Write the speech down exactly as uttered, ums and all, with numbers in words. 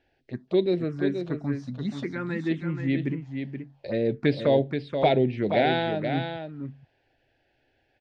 que todas as vezes que eu consegui chegar na Ilha Gengibre, é, o pessoal, é, pessoal parou de jogar, parou de jogar não...